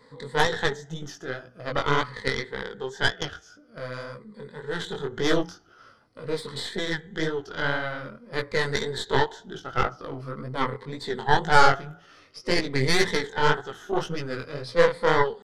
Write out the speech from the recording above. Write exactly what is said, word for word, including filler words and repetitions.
De veiligheidsdiensten hebben aangegeven dat zij echt uh, een, een rustiger beeld, een rustiger sfeerbeeld uh, herkenden in de stad. Dus dan gaat het over met name de politie en de handhaving. Stedelijk Beheer geeft aan dat er fors minder uh, zwerfvuil